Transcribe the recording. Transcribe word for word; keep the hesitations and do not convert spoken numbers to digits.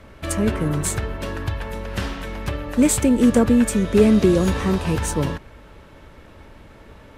Tokens. Listing E W T B N B on PancakeSwap.